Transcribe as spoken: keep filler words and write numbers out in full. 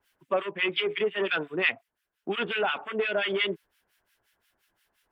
곧바로 벨기에 브뤼셀을 방문해 우르줄라 폰데어라이엔